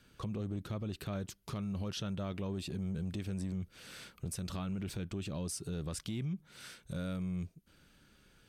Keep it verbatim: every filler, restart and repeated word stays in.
kommt auch über die Körperlichkeit, kann Holstein da, glaube ich, im, im defensiven und zentralen Mittelfeld durchaus äh, was geben. Ähm,